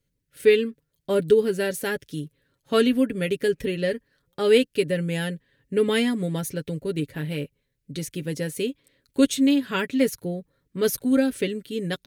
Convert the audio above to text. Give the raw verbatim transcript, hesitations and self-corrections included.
film और दो हज़ार सात की हॉलीवुड मेडिकल थ्रिलर अवेक के दरमियान नुमायां मुमासलतों को देखा है, जिसकी वजह से कुछ ने हार्टलेस को मज़कूरा फिल्म की नक़्ल